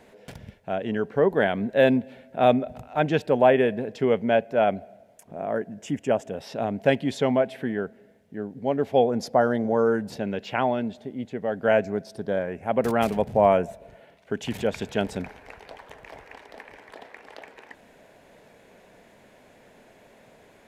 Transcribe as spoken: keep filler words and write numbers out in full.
uh, in your program. And um, I'm just delighted to have met um, our Chief Justice. Um, thank you so much for your, your wonderful, inspiring words and the challenge to each of our graduates today. How about a round of applause for Chief Justice Jensen?